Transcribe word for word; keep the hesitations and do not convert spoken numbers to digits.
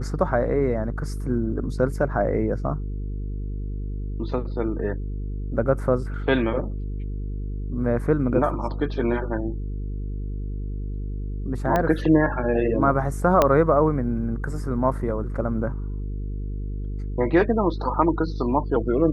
قصته حقيقية يعني، قصة المسلسل حقيقية صح؟ مسلسل ايه؟ ده جاد فازر. فيلم بقى؟ فيلم جاد لا، ما فازر. اعتقدش ان هي حقيقية. مش ما عارف. اعتقدش ان هي حقيقية، ما لا. بحسها قريبة قوي من من قصص المافيا والكلام ده. يعني كده كده مستوحاة من قصص المافيا، وبيقولوا